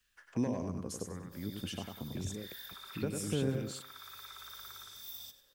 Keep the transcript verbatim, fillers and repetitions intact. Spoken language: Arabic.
الله أعلم بأسرار البيوت، مش هحكم على ذلك. لا بس مش